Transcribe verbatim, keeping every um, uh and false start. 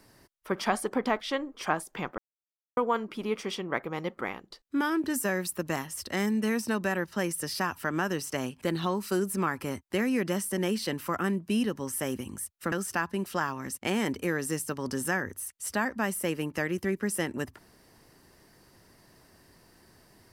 For trusted protection, trust Pampers. Number one pediatrician recommended brand. Mom deserves the best, and there's no better place to shop for Mother's Day than Whole Foods Market. They're your destination for unbeatable savings, for no-stopping flowers and irresistible desserts. Start by saving thirty-three percent with